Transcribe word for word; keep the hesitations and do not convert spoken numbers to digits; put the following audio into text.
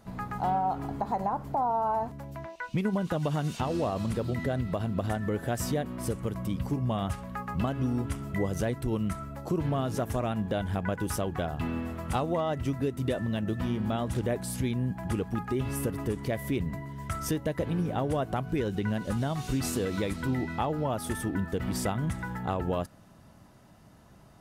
uh, tahan lapar. Minuman tambahan awal menggabungkan bahan-bahan berkhasiat seperti kurma, madu, buah zaitun, kurma zafaran dan habatus sauda. Awa juga tidak mengandungi maltodextrin, gula putih serta kafein. Setakat ini Awa tampil dengan enam perisa iaitu Awa susu unta pisang, Awa